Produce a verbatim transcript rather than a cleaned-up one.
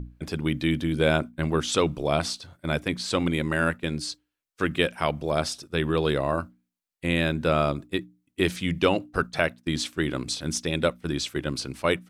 Granted, we do do that, and we're so blessed. And I think so many Americans forget how blessed they really are. And uh, it, if you don't protect these freedoms and stand up for these freedoms and fight for